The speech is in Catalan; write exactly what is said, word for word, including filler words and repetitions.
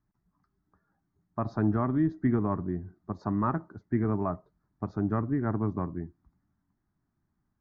Per Sant Jordi, espiga d'ordi; per Sant Marc, espiga de blat; per Sant Jordi, garbes d'ordi.